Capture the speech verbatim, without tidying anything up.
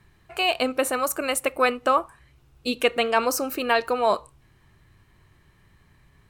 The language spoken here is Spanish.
Que empecemos con este cuento y que tengamos un final como